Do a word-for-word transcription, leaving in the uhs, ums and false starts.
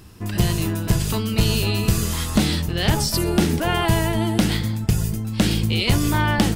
penny left for me. That's too bad. In my